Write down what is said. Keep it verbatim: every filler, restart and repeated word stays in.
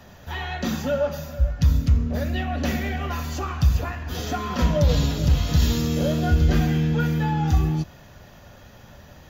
And you'll hear the sunset sound in the big windows.